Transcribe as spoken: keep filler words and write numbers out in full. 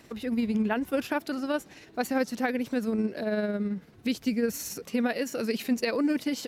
glaube ich, irgendwie wegen Landwirtschaft oder sowas, was ja heutzutage nicht mehr so ein ähm, wichtiges Thema ist. Also ich finde es eher unnötig